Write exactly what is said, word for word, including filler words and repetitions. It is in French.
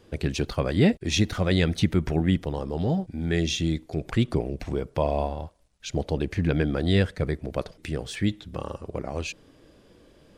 laquelle je travaillais. J'ai travaillé un petit peu pour lui pendant un moment, mais j'ai compris qu'on ne pouvait pas... Je ne m'entendais plus de la même manière qu'avec mon patron. Puis ensuite, ben voilà... Je...